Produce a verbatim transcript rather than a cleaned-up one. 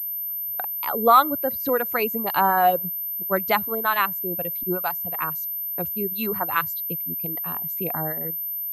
along with the sort of phrasing of, we're definitely not asking, but a few of us have asked, a few of you have asked if you can uh, see our